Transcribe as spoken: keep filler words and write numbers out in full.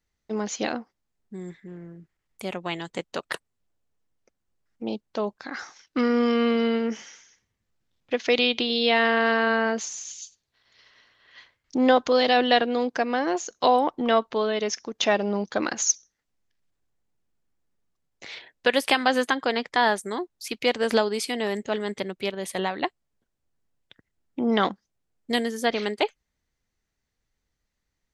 demasiado. Ujú. Pero bueno, te toca. Me toca. Mm, ¿preferirías no poder hablar nunca más o no poder escuchar nunca más? Pero es que ambas están conectadas, ¿no? Si pierdes la audición, eventualmente no pierdes el habla. No, No necesariamente.